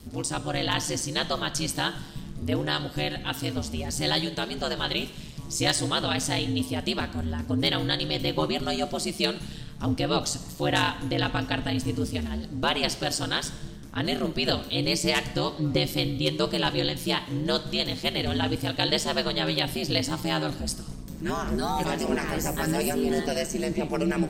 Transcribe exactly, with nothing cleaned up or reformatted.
Pulsa por el asesinato machista de una mujer hace dos días. El Ayuntamiento de Madrid se ha sumado a esa iniciativa con la condena unánime de gobierno y oposición, aunque Vox fuera de la pancarta institucional. Varias personas han irrumpido en ese acto defendiendo que la violencia no tiene género. La vicealcaldesa Begoña Villacís les ha afeado el gesto. No, no, no digo una cosa. Cuando hay un minuto de silencio por una mujer